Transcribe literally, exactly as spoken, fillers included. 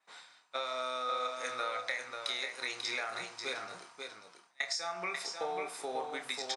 എന്താ ten K റേഞ്ചിലാണ് വരുന്നത് വരുന്നത് example for four bit digital